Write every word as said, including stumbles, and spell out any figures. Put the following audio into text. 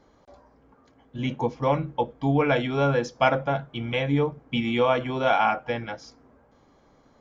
Licofrón obtuvo la ayuda de Esparta y Medio pidió ayuda a Atenas.